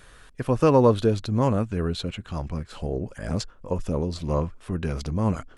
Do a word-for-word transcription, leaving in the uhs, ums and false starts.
If Othello loves Desdemona, there is such a complex whole as Othello's love for Desdemona.